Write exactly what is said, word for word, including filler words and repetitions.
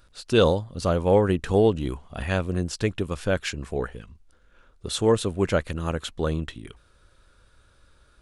Still, as I have already told you, I have an instinctive affection for him, the source of which I cannot explain to you.